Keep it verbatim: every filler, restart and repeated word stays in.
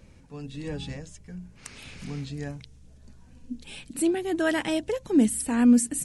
Bom dia, Jéssica. Bom dia. Desembargadora, é, para começarmos,